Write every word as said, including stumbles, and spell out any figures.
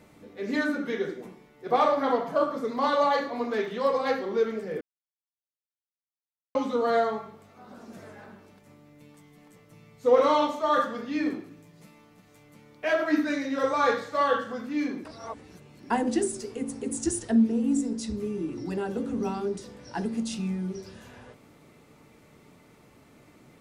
And here's the biggest one. If I don't have a purpose in my life, I'm going to make your life a living hell. Goes around. So it all starts with you. Everything in your life starts with you. I'm just, it's, it's just amazing to me when I look around, I look at you,